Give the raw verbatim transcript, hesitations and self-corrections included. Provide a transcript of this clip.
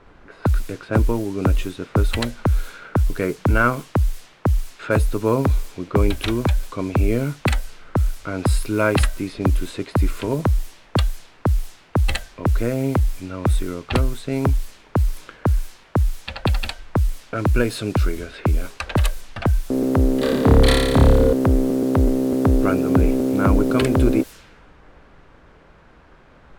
example, we're gonna choose the first one. Okay, now first of all we're going to come here and slice this into sixty-four. Okay, now zero closing, and play some triggers here randomly. Now we come into the